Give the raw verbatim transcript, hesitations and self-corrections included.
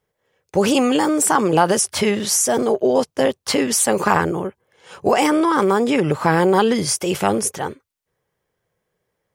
På himlen samlades tusen och åter tusen stjärnor och en och annan julstjärna lyste i fönstren.